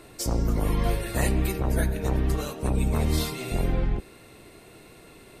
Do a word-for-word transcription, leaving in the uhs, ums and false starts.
Come on, man. I can get it cracking in the club when you hear the shit.